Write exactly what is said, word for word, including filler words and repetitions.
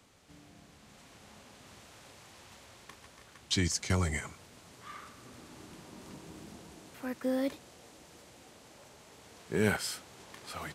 She's killing him. For good? Yes. So he